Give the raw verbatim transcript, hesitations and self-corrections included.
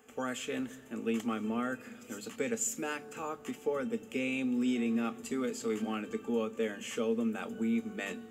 impression and leave my mark. There was a bit of smack talk before the game leading up to it, so we wanted to go out there and show them that we meant